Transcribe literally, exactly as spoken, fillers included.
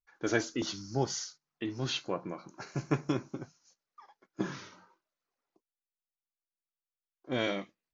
Das heißt, ich muss, ich muss Sport machen. Äh,